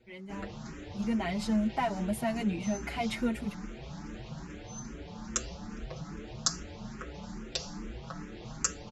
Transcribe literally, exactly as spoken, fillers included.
人家一个男生带我们三个女生开车出去。